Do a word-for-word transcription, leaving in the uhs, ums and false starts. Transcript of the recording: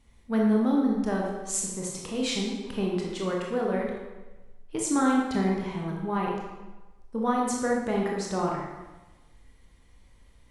When the moment of sophistication came to George Willard, his mind turned to Helen White, the Winesburg banker's daughter.